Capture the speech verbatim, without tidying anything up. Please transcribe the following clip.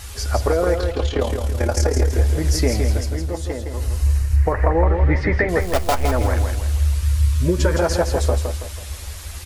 A prueba de explosión de la serie tres mil cien y tres mil doscientos, por favor visiten nuestra página web. Muchas gracias por su atención.